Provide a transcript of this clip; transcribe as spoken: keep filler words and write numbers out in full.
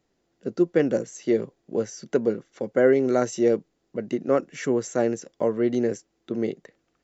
the two pandas here were suitable for pairing last year but did not show signs of readiness to mate